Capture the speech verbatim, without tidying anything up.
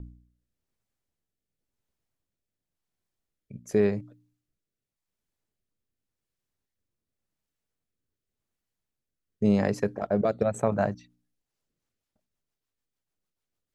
Sí, sim, aí você tá, aí bateu a saudade.